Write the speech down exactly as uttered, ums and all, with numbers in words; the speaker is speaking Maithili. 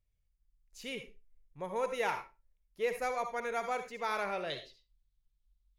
छी! महोदया, केशव अपन रबड़ चिबा रहल अछि।